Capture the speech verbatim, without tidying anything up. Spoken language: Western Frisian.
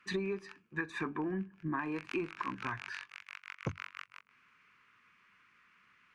Tried wurdt ferbûn mei it ierdkontakt.